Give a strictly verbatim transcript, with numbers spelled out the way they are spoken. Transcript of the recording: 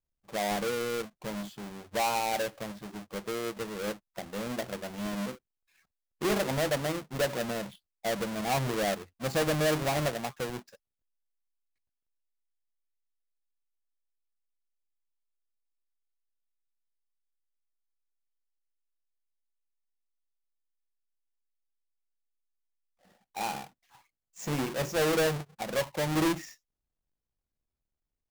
Claret, con sus bares, con sus discotecas, yo también las recomiendo. Y les recomiendo también ir a comer a determinados lugares. No sé dónde el lugar en lo que más te gusta. Ah, sí, eso seguro es arroz con gris